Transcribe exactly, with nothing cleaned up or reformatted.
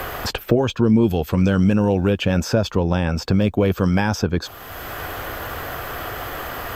forced removal from their mineral-rich ancestral lands to make way for massive expansion.